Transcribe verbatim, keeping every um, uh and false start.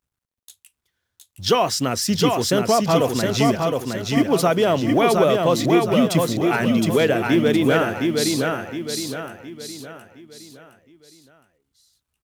Jos na city for central part of Nigeria. People sabi am well well because it is beautiful and the weather dey very nice.